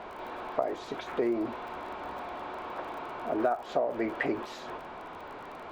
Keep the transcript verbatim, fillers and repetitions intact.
by sixteen, and that sort of repeats